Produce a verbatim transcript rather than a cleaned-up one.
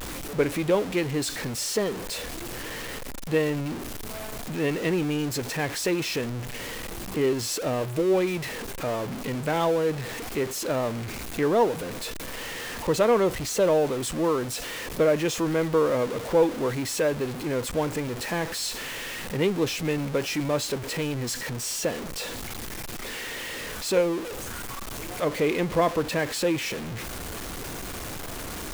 But if you don't get his consent, then then any means of taxation is uh, void, um, invalid, it's um, irrelevant. Of course, I don't know if he said all those words, but I just remember a, a quote where he said that, you know, it's one thing to tax an Englishman, but you must obtain his consent. So, okay, improper taxation.